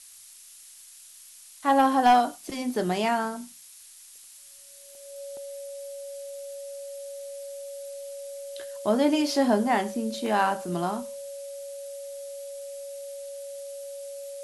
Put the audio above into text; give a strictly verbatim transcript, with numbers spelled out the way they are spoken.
h e l l o h e l l o 最近怎么样？我对历史很感兴趣啊，怎么了？